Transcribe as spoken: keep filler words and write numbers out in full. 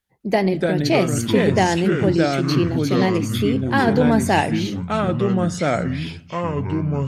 Dan il-proċess kif dan il-politiċi nazzjonalisti għadu ma sarx. Għadu ma sarx.